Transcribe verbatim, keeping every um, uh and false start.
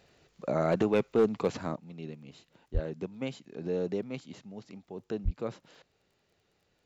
uh, other weapon cause how many damage. Yeah, the mesh the damage is most important because